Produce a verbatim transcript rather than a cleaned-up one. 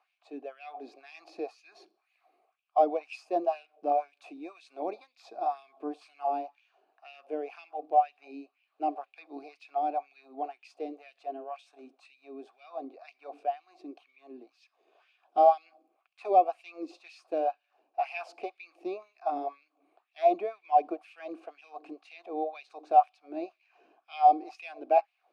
to their elders and ancestors. I would extend that, though, to you as an audience. Um, Bruce and I are very humbled by the number of people here tonight, and we want to extend our generosity to you as well, and, and your families and communities. Um, two other things, just a, a housekeeping thing. Um, Andrew, my good friend from Hill of Content, who always looks after me, um, is down the back